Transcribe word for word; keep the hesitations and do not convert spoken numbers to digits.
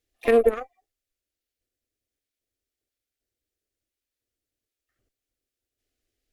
كانوا بيعرفوا.